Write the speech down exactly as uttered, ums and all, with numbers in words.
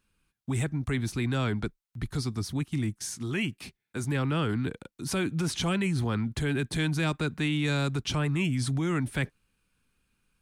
we hadn't previously known, but because of this WikiLeaks leak is now known. So this Chinese one, turn, it turns out that the uh, the Chinese were in fact